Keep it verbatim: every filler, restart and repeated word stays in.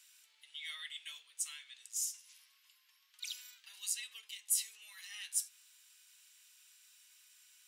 And you already know what time it is. I was able to get two more hats.